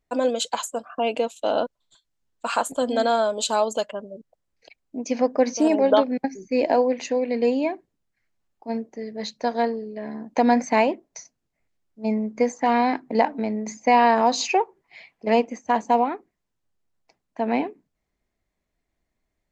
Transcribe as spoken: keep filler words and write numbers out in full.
عمل مش احسن حاجة ف... فحاسة ان مم. انا مش عاوزة اكمل انتي فكرتيني يعني برضو الضغط. بنفسي. اول شغل ليا كنت بشتغل ثماني ساعات، من تسعة لا من الساعة عشرة لغاية الساعة سبعة. تمام.